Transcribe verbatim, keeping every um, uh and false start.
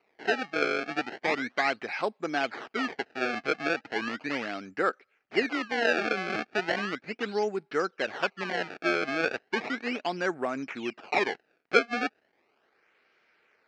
Jitterbug is at the starting five to help them out space before and put more playmaking around Dirk. Jitterbug preventing a pick and roll with Dirk that helped them out more efficiently on their run to a title.